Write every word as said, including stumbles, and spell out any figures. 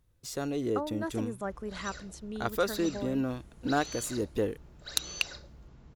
Shano ye tuntum. Afa so ebien no na akase ye pere.